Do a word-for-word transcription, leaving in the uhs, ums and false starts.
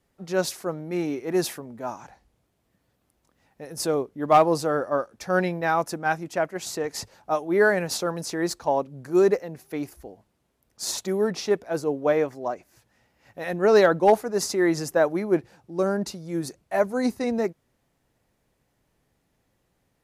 just from me, it is from God. And so your Bibles are, are turning now to Matthew chapter six. Uh, we are in a sermon series called Good and Faithful, Stewardship as a Way of Life. And really our goal for this series is that we would learn to use everything that